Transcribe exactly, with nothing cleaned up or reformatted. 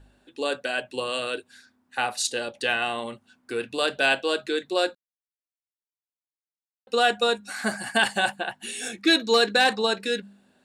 blood, bad blood, half step down, good blood, bad blood, good blood, blood, blood, good blood, bad blood, good